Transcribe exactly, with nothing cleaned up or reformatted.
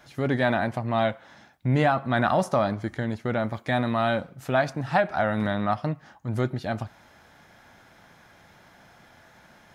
Ich würde gerne einfach mal mehr meine Ausdauer entwickeln. Ich würde einfach gerne mal vielleicht einen Halb-Ironman machen und würde mich einfach